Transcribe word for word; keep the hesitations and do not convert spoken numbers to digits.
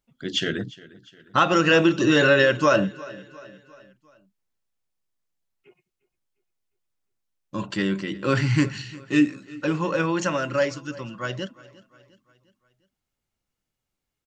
Qué chévere. Ah, pero que era virtu- de realidad virtual. Ok, ok. Eh, Hay un juego, hay un juego que se llama Rise of the Tomb Raider.